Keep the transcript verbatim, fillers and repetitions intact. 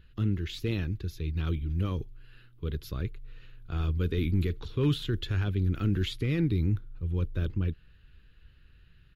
understand, to say now you know what it's like, uh, but that you can get closer to having an understanding of what that might